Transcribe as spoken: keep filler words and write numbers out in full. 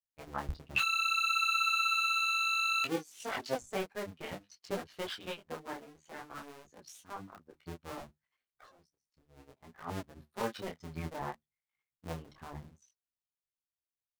in my tradition. It is such a sacred gift to officiate the wedding ceremonies of some of the people closest to me, and I have been fortunate to do that many times.